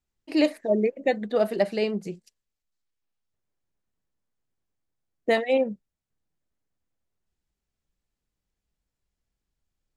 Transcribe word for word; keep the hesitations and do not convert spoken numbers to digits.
لخفة اللي هي كانت بتبقى في الافلام دي. تمام.